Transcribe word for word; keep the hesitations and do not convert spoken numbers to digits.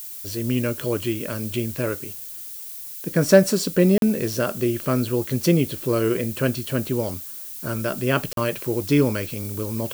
immuno-oncology and gene therapy. The consensus opinion is that the funds will continue to flow in twenty twenty-one and that the appetite for deal-making will not